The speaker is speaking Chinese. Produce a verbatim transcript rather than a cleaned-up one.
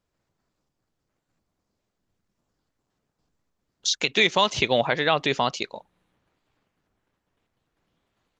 是给对方提供还是让对方提供？